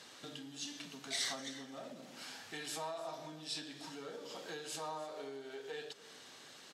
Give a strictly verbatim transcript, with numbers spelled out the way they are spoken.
de musique, donc elle sera mélomane, elle va harmoniser les couleurs, elle va euh, être